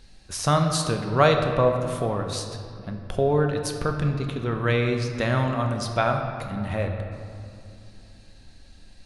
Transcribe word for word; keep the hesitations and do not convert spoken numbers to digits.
The sun stood right above the forest and poured its perpendicular rays down on his back and head.